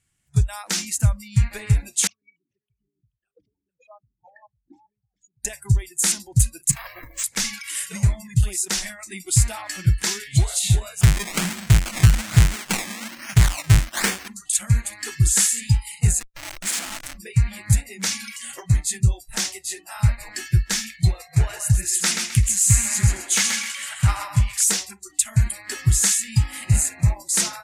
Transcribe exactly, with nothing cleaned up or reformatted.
But not least, I'm eBaying the tree. Decorated symbol to the top of this peak. The only place apparently we're stopping to breathe. What was it? Returned with the receipt. Is it maybe it didn't meet original packaging? I go with the beat. What was this week? It's a seasonal treat. I'll be accepting returns with the receipt. Is it wrong side?